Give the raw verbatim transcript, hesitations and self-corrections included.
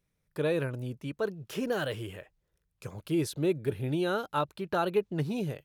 क्रय रणनीति पर घिन आ रही है क्योंकि इसमें गृहिणियाँ आपकी टार्गेट नहीं हैं।